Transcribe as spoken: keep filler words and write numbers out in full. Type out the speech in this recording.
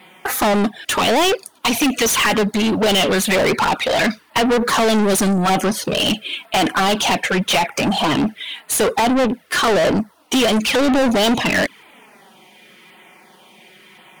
from Twilight. I think this had to be when it was very popular. Edward Cullen was in love with me, and I kept rejecting him. So Edward Cullen, the unkillable vampire,